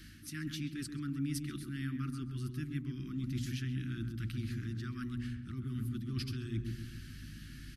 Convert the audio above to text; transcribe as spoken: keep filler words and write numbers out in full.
Cjańci to jest komendy miejskie, oceniają bardzo pozytywnie, bo oni tych ćwiczeń, takich działań robią w Bydgoszczy